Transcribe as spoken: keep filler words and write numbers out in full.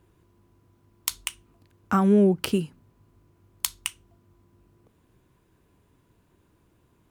Àwọn òkè